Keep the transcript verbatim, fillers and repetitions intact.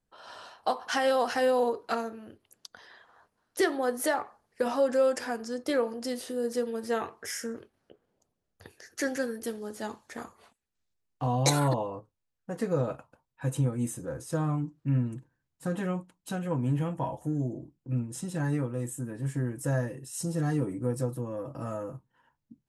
哦，还有还有，嗯，芥末酱，然后只有产自地龙地区的芥末酱是真正的芥末酱，这样。哦，那这个还挺有意思的。像嗯，像这种像这种名城保护，嗯，新西兰也有类似的，就是在新西兰有一个叫做呃